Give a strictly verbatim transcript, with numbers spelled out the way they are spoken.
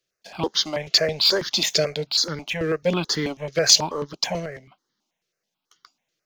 helps maintain safety standards and durability of a vessel over time.